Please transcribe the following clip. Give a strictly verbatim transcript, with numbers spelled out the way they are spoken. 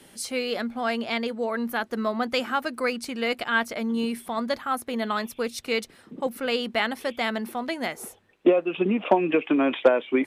to employing any wardens at the moment. They have agreed to look at a new fund that has been announced, which could hopefully benefit them in funding this. Yeah, there's a new fund just announced last week